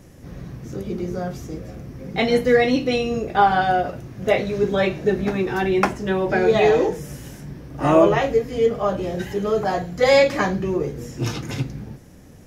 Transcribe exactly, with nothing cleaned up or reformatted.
So he deserves it. And is there anything uh, that you would like the viewing audience to know about yes. you? I would um, like the viewing audience to know that they can do it.